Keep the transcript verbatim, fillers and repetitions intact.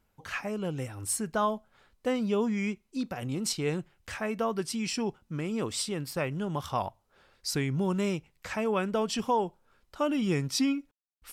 开了两次刀，但由于一百年前开刀的技术没有现在那么好，所以莫内开完刀之后，他的眼睛